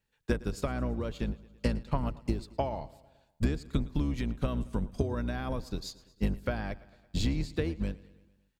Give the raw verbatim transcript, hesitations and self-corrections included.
that the Sino-Russian entente is off. This conclusion comes from poor analysis. In fact, Xi's statement